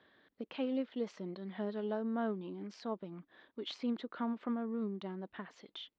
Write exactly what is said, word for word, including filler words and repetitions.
The Caliph listened and heard a low moaning and sobbing which seemed to come from a room down the passage.